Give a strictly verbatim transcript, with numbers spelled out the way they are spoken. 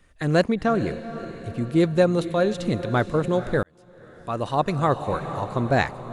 And let me tell you, if you give them the slightest hint of my personal appearance, by the hopping harcourt, I'll come back.